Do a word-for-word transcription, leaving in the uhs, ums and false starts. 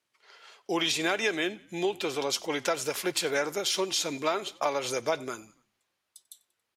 Originàriament, moltes de les qualitats de Fletxa Verda són semblants a les de Batman.